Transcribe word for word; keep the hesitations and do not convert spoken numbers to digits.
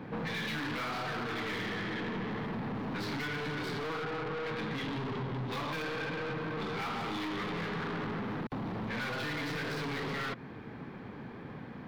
and a true Vasser litigation. His commitment to the sport and the people who loved it was absolutely unwavering. And as Jamie said so many times,